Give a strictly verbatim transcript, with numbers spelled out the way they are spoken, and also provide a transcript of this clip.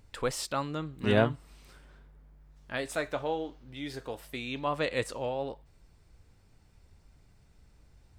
twist on them. You yeah. know? It's like the whole musical theme of it. It's all